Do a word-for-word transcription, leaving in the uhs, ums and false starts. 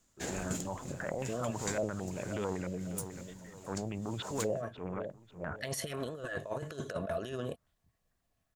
là nó không thể không, thời gian là mình lại lười là mình hầu như mình buông xuôi á, kiểu vậy. Dạ. Anh xem những người có cái tư tưởng bảo lưu ấy,